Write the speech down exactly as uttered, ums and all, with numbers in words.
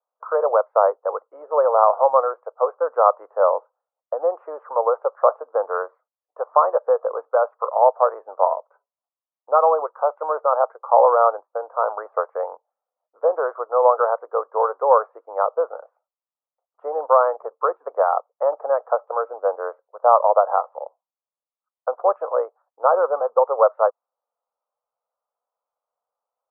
create a website that would easily allow homeowners to post their job details and then choose from a list of trusted vendors to find a fit that was best for all parties involved. Not only would customers not have to call around and spend time researching, vendors would no longer have to go door to door seeking out business. Jane and Brian could bridge the gap and connect customers and vendors without all that hassle. Unfortunately, neither of them had built a website